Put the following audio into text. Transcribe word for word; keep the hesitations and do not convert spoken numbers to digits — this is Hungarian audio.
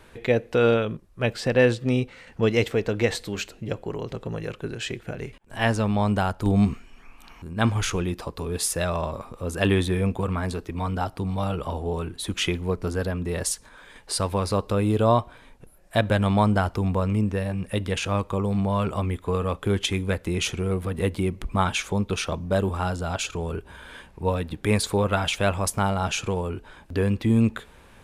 megszerezni, vagy egyfajta gesztust gyakoroltak a magyar közösség felé? Ez a mandátum nem hasonlítható össze a, az előző önkormányzati mandátummal, ahol szükség volt az er em dé es szavazataira. Ebben a mandátumban minden egyes alkalommal, amikor a költségvetésről, vagy egyéb más fontosabb beruházásról, vagy pénzforrás felhasználásról döntünk,